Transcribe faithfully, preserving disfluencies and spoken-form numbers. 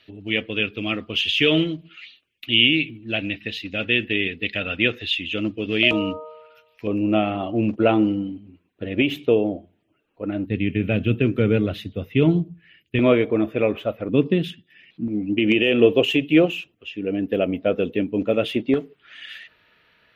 voy a poder tomar posesión y las necesidades de, de cada diócesis. Yo no puedo ir un, con una, un plan previsto con anterioridad. Yo tengo que ver la situación, tengo que conocer a los sacerdotes, viviré en los dos sitios, posiblemente la mitad del tiempo en cada sitio,